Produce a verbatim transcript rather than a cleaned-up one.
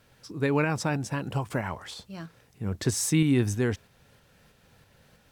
They went outside and sat and talked for hours. Yeah. You know, to see if there's